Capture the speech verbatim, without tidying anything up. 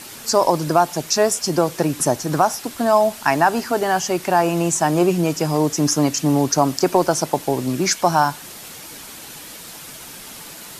Co od dvadsaťšesť do tridsaťdva stupňov. Aj na východe našej krajiny sa nevyhnete horúcim slnečným lúčom. Teplota sa popoludní vyšplhá